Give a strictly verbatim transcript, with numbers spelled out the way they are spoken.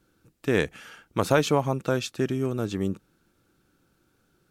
で、まあ、最初は反対しているような自民